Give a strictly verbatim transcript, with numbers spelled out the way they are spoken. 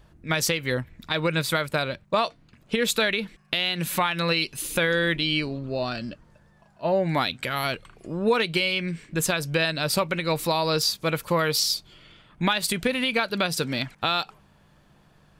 my savior. I wouldn't have survived without it. Well, here's thirty. And finally, thirty-one. Oh my god. What a game this has been. I was hoping to go flawless, but of course, my stupidity got the best of me. Uh,